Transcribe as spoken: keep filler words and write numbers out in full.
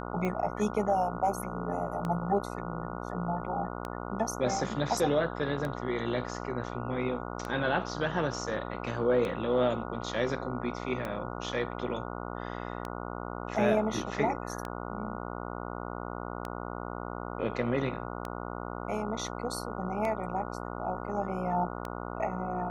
وبيبقى فيه كده بذل مجهود في ال- في الموضوع. بس بس في يعني نفس حسب. الوقت لازم تبقي ريلاكس كده في المية. انا لعبت سباحة بس كهواية، اللي هو ما كنتش عايز اكمبيت فيها او مش اي بطولة. هي مش فالفكرة ريلاكس. كملي. هي مش قصة إن هي ريلاكس أو كده، هي آه